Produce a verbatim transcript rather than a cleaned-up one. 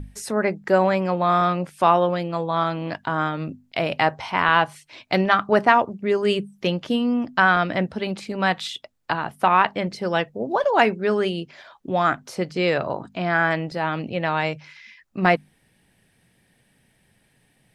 sort of going along, following along um, a, a path and not without really thinking um, and putting too much uh, thought into like, well, what do I really want to do? And, um, you know, I, my